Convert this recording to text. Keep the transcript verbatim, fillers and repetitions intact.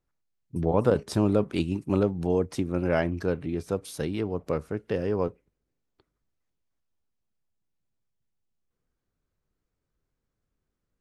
बहुत अच्छे, मतलब एक एक मतलब वर्ड्स इवन राइम कर रही है, सब सही है, बहुत परफेक्ट है ये बहुत।